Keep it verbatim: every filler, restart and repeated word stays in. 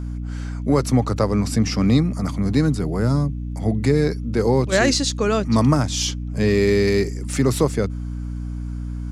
הוא עצמו כתב על נושאים שונים, אנחנו יודעים את זה, הוא היה הוגה דעות. הוא היה איש אשכולות. ממש, פילוסופיה.